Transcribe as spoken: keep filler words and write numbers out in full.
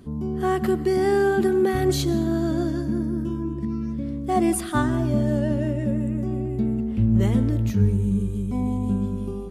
I could build a mansion that is higher than the tree.